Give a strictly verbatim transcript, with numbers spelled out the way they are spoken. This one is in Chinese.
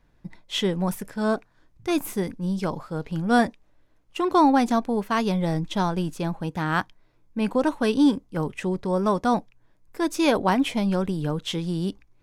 是莫斯科。对此你有何评论？中共外交部发言人赵立坚回答，美国的回应有诸多漏洞，各界完全有理由质疑。